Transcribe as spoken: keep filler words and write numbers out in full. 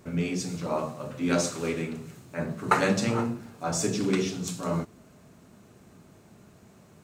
an amazing job of de-escalating and preventing uh, situations from